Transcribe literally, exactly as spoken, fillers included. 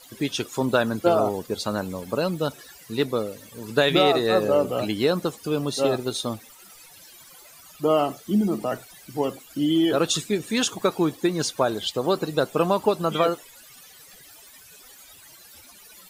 кирпичик в фундамент да. его персонального бренда, либо в доверие да, да, да, клиентов к твоему да. сервису. Да, именно так. Вот. И... Короче, фишку какую-то ты не спалишь, что вот, ребят, промокод на два...